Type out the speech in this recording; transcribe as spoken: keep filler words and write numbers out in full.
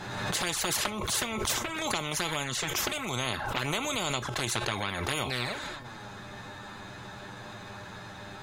차에서 삼 층 철무감사관실 출입문에 안내문이 하나 붙어 있었다고 하는데요. 네.